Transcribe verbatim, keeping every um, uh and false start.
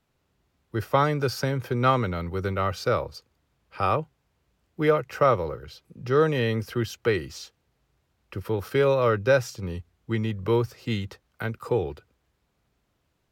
We find the same phenomenon within ourselves. How? We are travelers, journeying through space. To fulfill our destiny, we need both heat and cold.